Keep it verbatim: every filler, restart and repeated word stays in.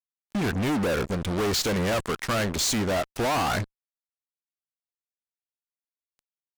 Peter knew better than to waste any effort trying to see that fly.